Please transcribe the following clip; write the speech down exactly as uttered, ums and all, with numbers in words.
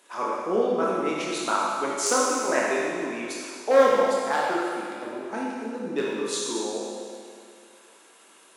Out of old Mother Nature's mouth went something landed in the leaves almost at her feet and right in the middle of school.